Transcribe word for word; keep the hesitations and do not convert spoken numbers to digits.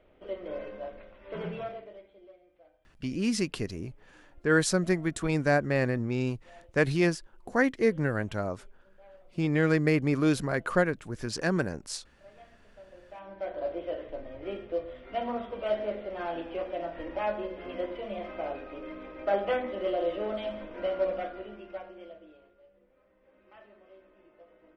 Be easy, Kitty. There is something between that man and me that he is quite ignorant of. He nearly made me lose my credit with His Eminence.